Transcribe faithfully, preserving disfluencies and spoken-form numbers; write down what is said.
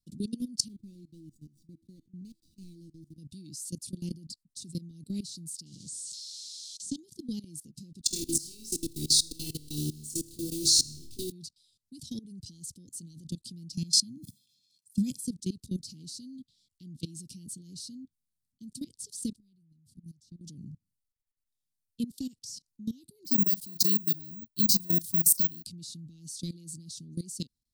women on temporary visas report much higher levels of abuse that's related to their migration status. Some of the ways that perpetrators use immigration-related violence or coercion include withholding passports and other documentation, threats of deportation and visa cancellation, and threats of separating them from their children. In fact, migrant and refugee women interviewed for a study commissioned by Australia's National Research